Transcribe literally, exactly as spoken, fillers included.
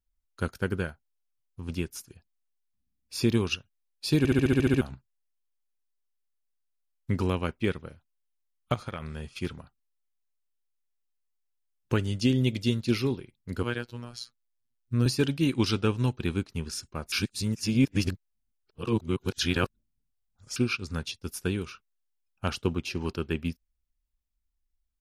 как тогда, в детстве. Сережа, Сережа. Глава первая. Охранная фирма. Понедельник день тяжелый, говорят у нас. Но Сергей уже давно привык не высыпаться. Слышь, значит, отстаешь. А чтобы чего-то добиться.